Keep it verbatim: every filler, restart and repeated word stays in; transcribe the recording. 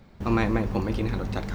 ไม่ไม่ผมไม่กินอาหารรสจัด